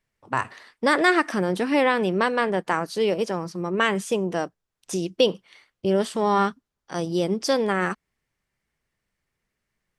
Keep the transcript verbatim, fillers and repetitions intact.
吧，那那它可能就会让你慢慢的导致有一种什么慢性的疾病，比如说呃炎症啊。